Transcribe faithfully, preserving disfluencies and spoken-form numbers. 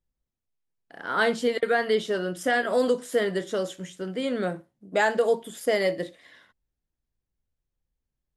Aynı şeyleri ben de yaşadım. Sen on dokuz senedir çalışmıştın değil mi? Ben de otuz senedir.